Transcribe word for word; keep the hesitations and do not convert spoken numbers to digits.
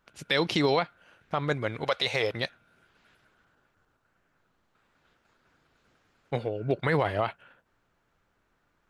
สเตลคิววะทำเป็นเหมือนอุบัติเหตุเงี้ยโอ้โหบุกไม่ไหววะ